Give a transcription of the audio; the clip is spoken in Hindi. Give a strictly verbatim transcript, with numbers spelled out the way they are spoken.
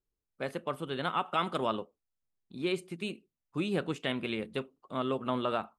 पैसे परसों दे देना, आप काम करवा लो। ये स्थिति हुई है कुछ टाइम के लिए जब लॉकडाउन लगा,